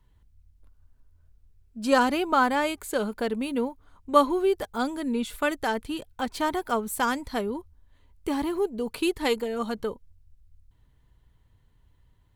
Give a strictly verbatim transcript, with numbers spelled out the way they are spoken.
જ્યારે મારા એક સહકર્મીનું બહુવિધ અંગ નિષ્ફળતાથી અચાનક અવસાન થયું ત્યારે હું દુઃખી થઈ ગયો હતો.